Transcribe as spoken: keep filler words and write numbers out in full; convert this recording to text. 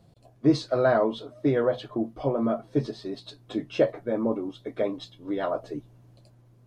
This allows theoretical polymer physicists to check their models against reality.